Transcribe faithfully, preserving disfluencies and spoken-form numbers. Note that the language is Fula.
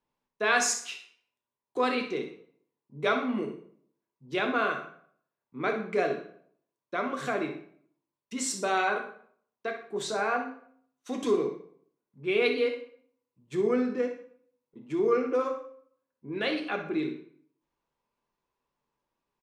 task, korite, gammu, jama, maggal, tamxarit, tisbar, takkusan, futuro, geeje, julde, juldo, nay abril.